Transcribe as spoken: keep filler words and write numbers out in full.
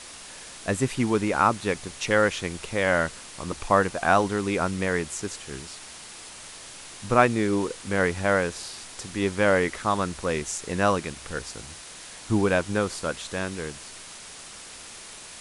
as if he were the object of cherishing care on the part of elderly unmarried sisters. But I knew Mary Harris to be a very commonplace, inelegant person, who would have no such standards.